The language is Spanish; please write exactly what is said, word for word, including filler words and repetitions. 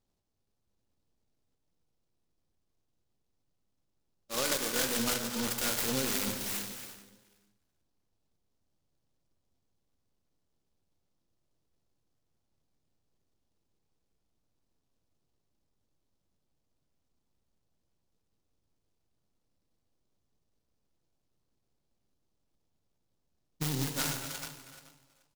Hola, ¿qué tal, Marco? ¿Cómo estás? Todo muy bien.